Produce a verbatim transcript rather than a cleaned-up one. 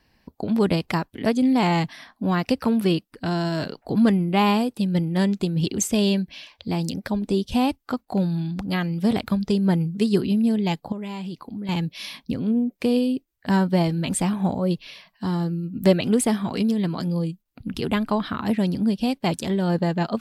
cũng vừa đề cập, đó chính là ngoài cái công việc uh, của mình ra thì mình nên tìm hiểu xem là những công ty khác có cùng ngành với lại công ty mình. Ví dụ giống như là Quora thì cũng làm những cái uh, về mạng xã hội, uh, về mạng lưới xã hội, giống như là mọi người kiểu đăng câu hỏi rồi những người khác vào trả lời và vào